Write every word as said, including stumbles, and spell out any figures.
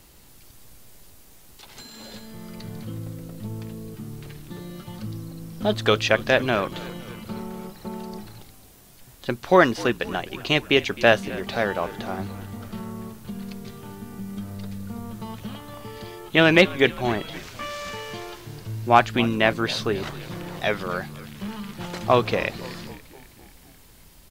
Let's go check that note. It's important to sleep at night. You can't be at your best if you're tired all the time. You know, they make a good point. Watch me never sleep. Ever. Okay.